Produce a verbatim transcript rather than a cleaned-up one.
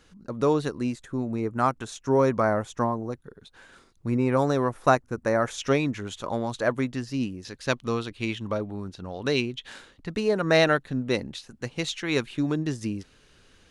of those at least whom we have not destroyed by our strong liquors. We need only reflect that they are strangers to almost every disease, except those occasioned by wounds and old age, to be in a manner convinced that the history of human disease